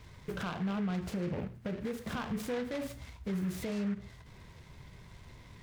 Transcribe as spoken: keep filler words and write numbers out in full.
cotton on my table, but this cotton surface is the same